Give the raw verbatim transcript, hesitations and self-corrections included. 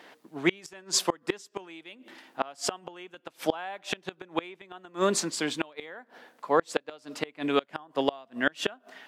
reasons for disbelieving. Uh, some believe that the flag shouldn't have been waving on the moon since there's no air. Of course, that doesn't take into account the law of inertia.